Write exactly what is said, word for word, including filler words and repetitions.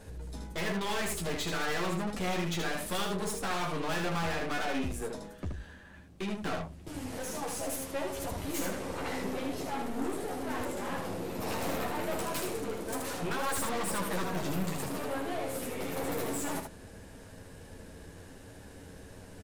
É nós que vai tirar, elas não querem tirar, é fã do Gustavo, não é da Maiara e Maraísa. Então. Pessoal, só espero que a gente tá muito atrasado. Não, é só uma selfie rapidinho.